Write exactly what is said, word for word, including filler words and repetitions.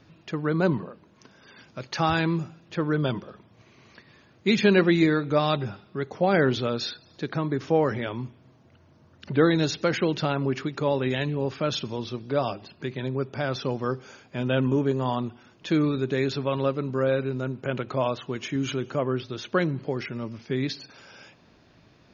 to remember. A time to remember. Each and every year, God requires us to come before Him during this special time which we call the annual festivals of God, beginning with Passover and then moving on to the days of unleavened bread and then Pentecost, which usually covers the spring portion of the feast.